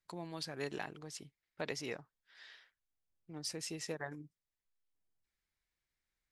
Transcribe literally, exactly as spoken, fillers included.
como mozzarella, algo así, parecido. No sé si será el...